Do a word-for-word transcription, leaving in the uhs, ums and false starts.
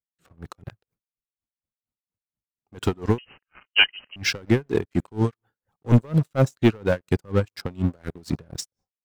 می کند. متودوروس این شاگرد اپیکور عنوان فصلی را در کتابش چنین برگزیده است: